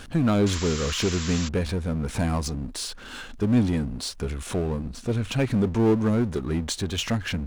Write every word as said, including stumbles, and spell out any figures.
Who knows whether I should have been better than the thousands, the millions that have fallen, that have taken the broad road that leads to destruction.